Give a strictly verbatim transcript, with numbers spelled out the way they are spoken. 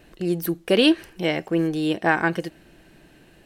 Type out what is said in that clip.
gli zuccheri, eh, quindi eh, anche tutti